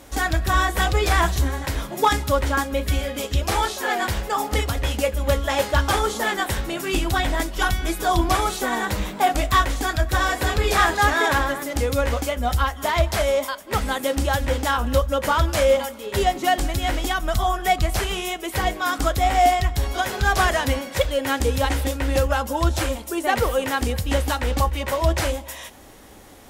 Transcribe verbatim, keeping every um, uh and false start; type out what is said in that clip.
Cause a reaction, one touch and me feel the emotion. Now me body get wet like a ocean. Me rewind and drop the slow motion. Every action cause a reaction. Not them in the road but they no act like me. None of them girls they now look no on me. Angel me name me have my own legacy. Beside Marco Den, don't no bother me. Chillin' on the yacht swim wear a Gucci. Breeze a blowing on me face and me puppy poachy.